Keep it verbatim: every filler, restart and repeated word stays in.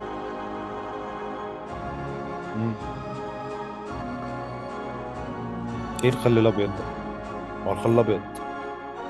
مم. ايه الخل الابيض ده؟ هو الخل الابيض